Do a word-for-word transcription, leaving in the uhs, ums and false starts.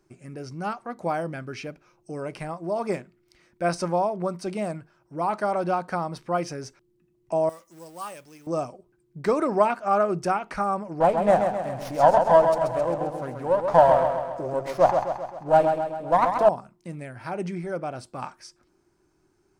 and does not require membership or account login. Best of all, once again, rock auto dot com's prices are reliably low. Go to rock auto dot com right, right now and see all the parts available for your car or truck. Right, locked on in their How Did You Hear About Us box.